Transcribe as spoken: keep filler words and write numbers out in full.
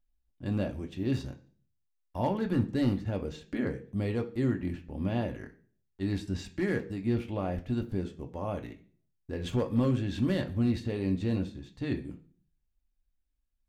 and that which isn't. All living things have a spirit made of irreducible matter. It is the spirit that gives life to the physical body. That is what Moses meant when he said in Genesis two,